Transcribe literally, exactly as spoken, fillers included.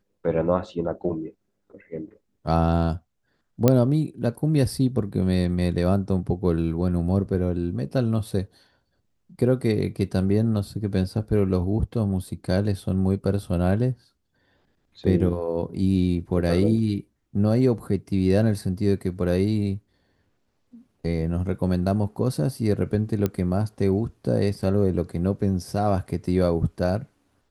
pero no así una cumbia, por ejemplo. Ah, bueno, a mí la cumbia sí porque me, me levanta un poco el buen humor, pero el metal no sé. Creo que, que también, no sé qué pensás, pero los gustos musicales son muy personales, Sí, pero y por totalmente. ahí no hay objetividad en el sentido de que por ahí eh, nos recomendamos cosas y de repente lo que más te gusta es algo de lo que no pensabas que te iba a gustar.